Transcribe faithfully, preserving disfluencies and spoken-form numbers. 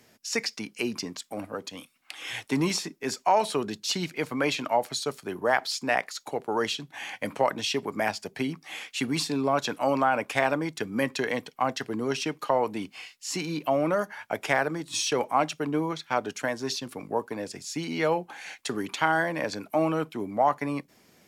sixty agents on her team. Denise is also the Chief Information Officer for the Wrap Snacks Corporation in partnership with Master P. She recently launched an online academy to mentor into entrepreneurship called the C E Owner Academy to show entrepreneurs how to transition from working as a C E O to retiring as an owner through marketing